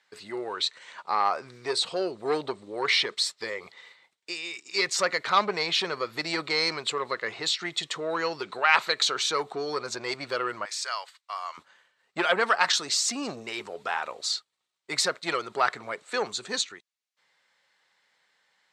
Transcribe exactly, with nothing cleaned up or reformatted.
with yours. Uh, this whole World of Warships thing, it's like a combination of a video game and sort of like a history tutorial. The graphics are so cool, and as a Navy veteran myself, um, you know, I've never actually seen naval battles, except, you know, in the black and white films of history.